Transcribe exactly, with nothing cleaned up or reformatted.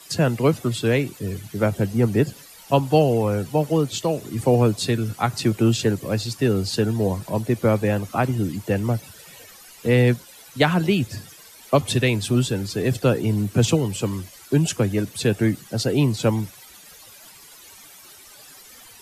tager en drøftelse af, øh, i hvert fald lige om lidt, om hvor, øh, hvor rådet står i forhold til aktiv dødshjælp og assisteret selvmord, om det bør være en rettighed i Danmark. Øh, jeg har ledt op til dagens udsendelse efter en person, som ønsker hjælp til at dø. Altså en, som